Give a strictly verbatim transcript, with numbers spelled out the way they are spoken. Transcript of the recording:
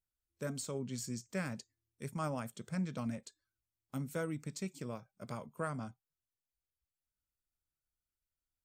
Them soldiers is dead, if my life depended on it. I'm very particular about grammar.